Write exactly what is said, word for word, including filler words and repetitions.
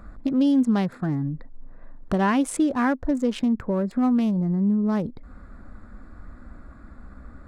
It means, my friend, that I see our position towards Romaine in a new light.